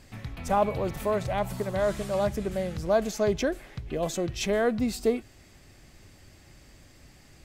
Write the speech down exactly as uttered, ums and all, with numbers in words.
Talbot was the first African American elected to Maine's legislature. He also chaired the state